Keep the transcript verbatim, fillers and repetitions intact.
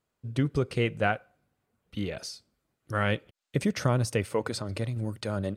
duplicate that B S, right? If you're trying to stay focused on getting work done and